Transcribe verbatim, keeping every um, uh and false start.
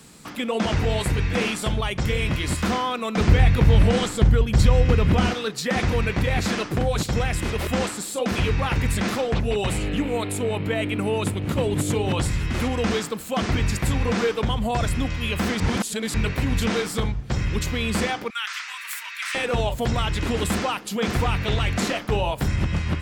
On my balls for days, I'm like Genghis Khan on the back of a horse, or Billy Joe with a bottle of Jack on the dash of the Porsche, blast with the force of Soviet rockets and Cold Wars. You on tour bagging whores with cold sores. Do the wisdom, fuck bitches to the rhythm. I'm hard as nuclear fission, it's in the pugilism, which means apple knock your motherfucking head off. I'm logical as Spock, drink vodka like Chekhov.